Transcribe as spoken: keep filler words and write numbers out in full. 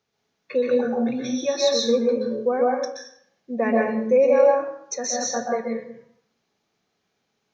che le culischia sulet in cuort da l'entera chasa paterna.